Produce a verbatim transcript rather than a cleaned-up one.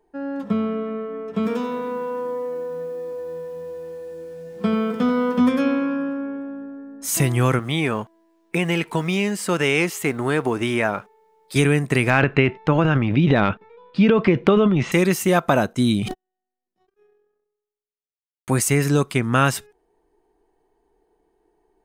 Señor mío, en el comienzo de este nuevo día, quiero entregarte toda mi vida. Quiero que todo mi ser sea para ti, pues es lo que más